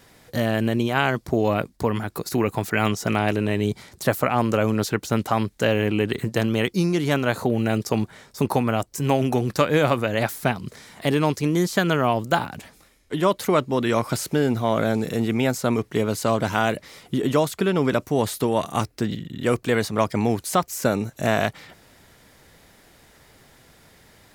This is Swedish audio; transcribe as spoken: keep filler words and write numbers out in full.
eh, när ni är på, på de här stora konferenserna eller när ni träffar andra ungdomsrepresentanter eller den mer yngre generationen som, som kommer att någon gång ta över F N? Är det någonting ni känner av där? Jag tror att både jag och Jasmine har en, en gemensam upplevelse av det här. Jag skulle nog vilja påstå att jag upplever det som raka motsatsen. Eh,